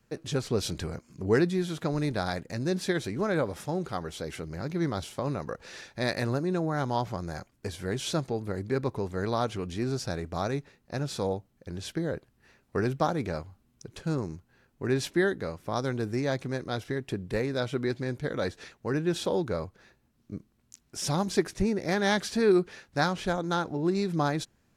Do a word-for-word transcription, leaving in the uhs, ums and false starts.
Just listen to it. Where did Jesus go when he died? And then seriously, you want to have a phone conversation with me? I'll give you my phone number and, and let me know where I'm off on that. It's very simple, very biblical, very logical. Jesus had a body and a soul and a spirit. Where did his body go? The tomb. Where did his spirit go? Father, unto thee I commit my spirit. Today thou shalt be with me in paradise. Where did his soul go? Psalm sixteen and Acts two, thou shalt not leave my